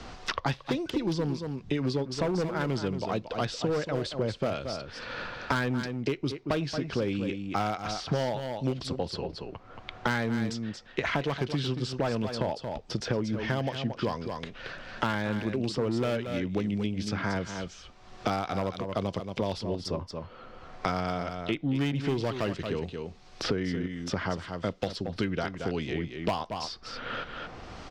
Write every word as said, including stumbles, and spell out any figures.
I think it was on. It was on sold on Amazon, but I, I saw it elsewhere first, and it was basically uh, a smart water bottle, and it had like a digital display on the top to tell you how much you've drunk, and would also alert you when you needed to have uh, another another glass of water. Uh, it really feels like overkill to to have a bottle do that for you, but